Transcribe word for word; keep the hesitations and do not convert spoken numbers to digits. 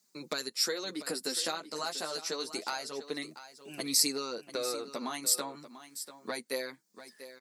by the trailer because the shot, the last shot of the trailer is the eyes opening, and you see the the the Mind Stone right there.